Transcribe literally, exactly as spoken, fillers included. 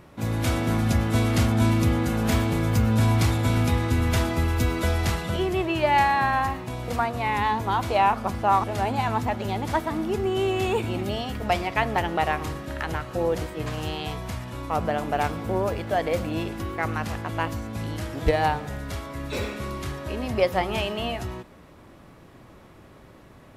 Ini dia rumahnya. Maaf ya, kosong. Rumahnya emang settingannya kosong gini. Ini kebanyakan barang-barang anakku di sini. Kalau barang-barangku itu ada di kamar atas di gudang. Ini biasanya ini